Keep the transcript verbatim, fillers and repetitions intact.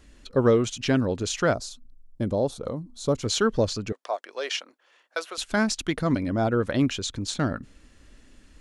arose general distress, and also such a surplusage of population as was fast becoming a matter of anxious concern.